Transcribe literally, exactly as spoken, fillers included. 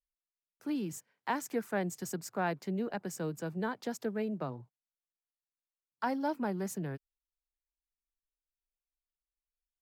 Please, ask your friends to subscribe to new episodes of Not Just a Rainbow. I love my listeners.